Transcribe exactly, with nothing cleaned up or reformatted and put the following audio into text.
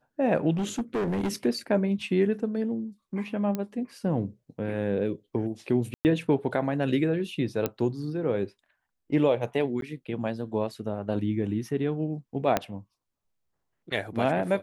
É, o do Superman, especificamente ele, também não me chamava atenção. É, o que eu via, tipo, eu focar mais na Liga da Justiça, era todos os heróis. E lógico, até hoje, quem mais eu gosto da, da Liga ali seria o, o Batman. É, o Batman é Mas, mas, foda.